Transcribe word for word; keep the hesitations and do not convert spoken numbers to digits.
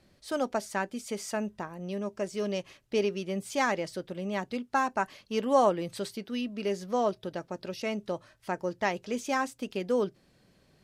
Sono passati sessant'anni, un'occasione per evidenziare, ha sottolineato il Papa, il ruolo insostituibile svolto da quattrocento facoltà ecclesiastiche ed oltre